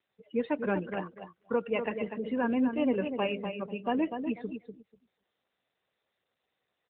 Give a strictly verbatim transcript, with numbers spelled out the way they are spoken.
infecciosa crónica, propia casi exclusivamente de los países tropicales y subtropicales.